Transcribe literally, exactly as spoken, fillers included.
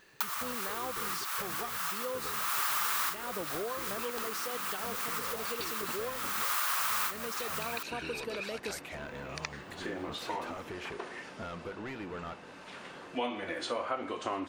between now these corrupt deals, now the war. Remember when they said Donald Trump was going to get us in the war? Then they said Donald Trump was going to make us... See how much time. Tough issue. Um, but really we're not... One minute, so I haven't got time to...